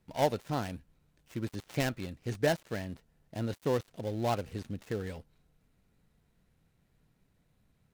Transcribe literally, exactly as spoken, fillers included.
all the time. She was his champion, his best friend, and the source of a lot of his material.